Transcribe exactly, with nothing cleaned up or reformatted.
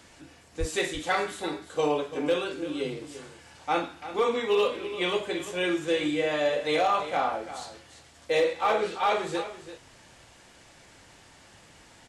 the City Council call it the militant years. And when we were look, you're looking through the uh, the archives, uh, I was I was at